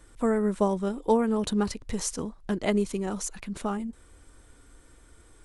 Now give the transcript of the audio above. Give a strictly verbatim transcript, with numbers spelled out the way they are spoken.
for a revolver or an automatic pistol and anything else I can find.